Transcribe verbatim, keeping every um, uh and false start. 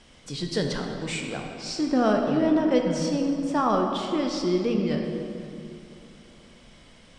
即是正常的，不需要。是的，因为那个清燥确实令人